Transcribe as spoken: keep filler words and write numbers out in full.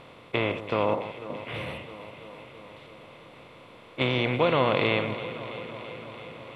Esto. Y bueno, eh,